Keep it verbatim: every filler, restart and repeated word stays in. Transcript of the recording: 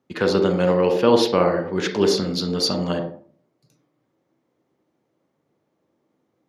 because of the mineral feldspar which glistens in the sunlight.